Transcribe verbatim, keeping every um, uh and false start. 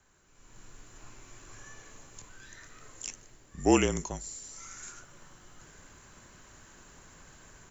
боленко